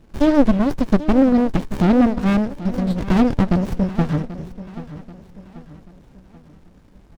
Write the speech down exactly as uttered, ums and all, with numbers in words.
Deren gelöste Verbindungen der Zellmembran sind in allen Organismen vorhanden.